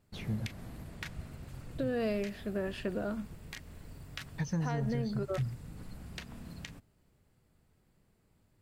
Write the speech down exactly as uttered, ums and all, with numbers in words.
去的。对，是的，是的。他那个。